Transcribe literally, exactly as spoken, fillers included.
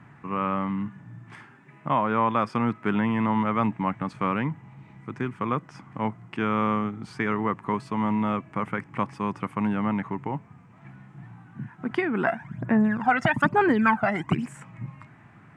Ja, jag läser en utbildning inom eventmarknadsföring för tillfället och ser Webcoast som en perfekt plats att träffa nya människor på. Vad kul! Har du träffat någon ny människa hittills?